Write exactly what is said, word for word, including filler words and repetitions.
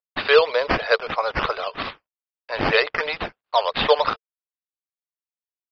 veel mensen hebben van het geloof. En zeker niet van wat sommigen